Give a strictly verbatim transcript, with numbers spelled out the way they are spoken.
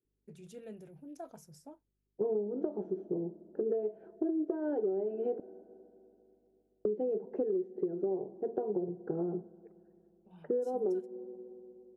그 뉴질랜드를 혼자 갔었어? 어, 혼자 갔었어. 근데 혼자 여행해 인생의 버킷리스트여서 했던 거니까. 와, 그런 진짜